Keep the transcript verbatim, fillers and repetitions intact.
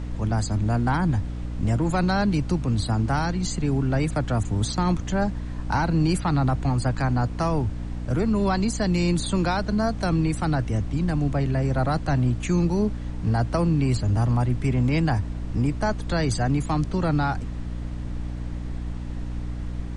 voalazany lalàna niarovana ny tompony zandary sy ireo olona efatra voasambotra ary ny fananam-panjakana tao. Ireo no anisany nisongadina tamin'ny fanadihadiana momba ilay raratany Kongo nataon'ny zandarmariam-pirenena. Nitatitra izany famotorana